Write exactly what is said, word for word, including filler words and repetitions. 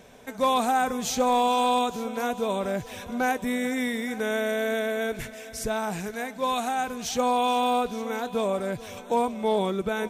گوهر شاد نداره مدینه، صحنه گوهر شاد نداره ام البنین.